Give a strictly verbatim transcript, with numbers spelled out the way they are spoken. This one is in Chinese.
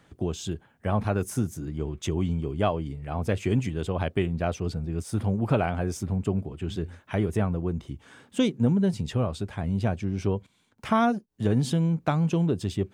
过世，然后他的次子有酒瘾有药瘾，然后在选举的时候还被人家说成这个私通乌克兰还是私通中国，就是还有这样的问题。所以能不能请邱老师谈一下，就是说他人生当中的这些